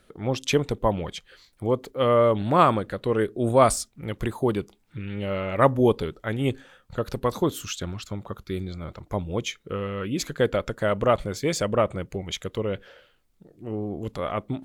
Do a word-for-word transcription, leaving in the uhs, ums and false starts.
может чем-то помочь. Вот э, мамы, которые у вас приходят, э, работают, они как-то подходят, слушайте, а может вам как-то, я не знаю, там помочь? Э, есть какая-то такая обратная связь, обратная помощь, которая вот от,